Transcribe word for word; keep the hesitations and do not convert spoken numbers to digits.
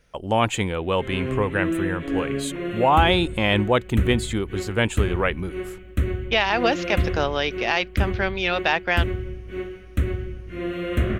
launching a well-being program for your employees. Why and what convinced you it was eventually the right move? Yeah, I was skeptical. Like, I'd come from, you know, a background